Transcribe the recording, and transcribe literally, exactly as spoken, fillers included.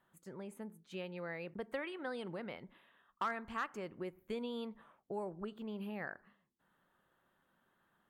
consistently since January, but thirty million women are impacted with thinning or weakening hair.